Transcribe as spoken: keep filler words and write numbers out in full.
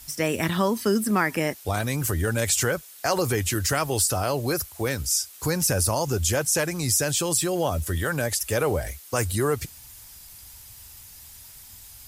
Stay at Whole Foods Market. Planning for your next trip? Elevate your travel style with Quince. Quince has all the jet-setting essentials you'll want for your next getaway, like European...